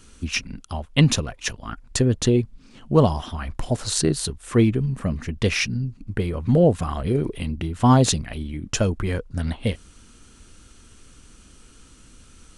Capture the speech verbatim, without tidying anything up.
of intellectual activity? Will our hypothesis of freedom from tradition be of more value in devising a utopia than his?